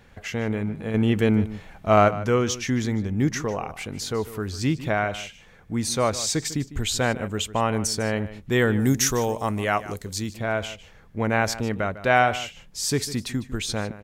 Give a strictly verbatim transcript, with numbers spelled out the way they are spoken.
and, and even uh, those choosing the neutral option. So for Zcash, we saw sixty percent of respondents saying they are neutral on the outlook of Zcash. When asking about Dash, sixty-two percent